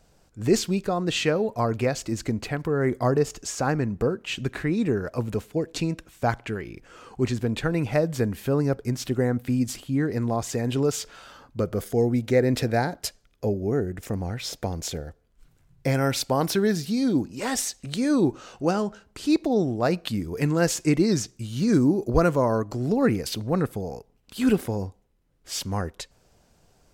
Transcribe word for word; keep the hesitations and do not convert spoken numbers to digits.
This week on the show, our guest is contemporary artist Simon Birch, the creator of The fourteenth Factory, which has been turning heads and filling up Instagram feeds here in Los Angeles. But before we get into that, a word from our sponsor. And our sponsor is you. Yes, you. Well, people like you, unless it is you, one of our glorious, wonderful, beautiful, smart,